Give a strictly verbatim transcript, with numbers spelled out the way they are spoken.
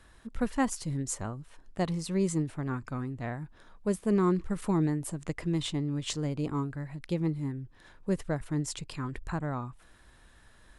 professed to himself that his reason for not going there was the non-performance of the commission which Lady Ongar had given him with reference to Count Pateroff.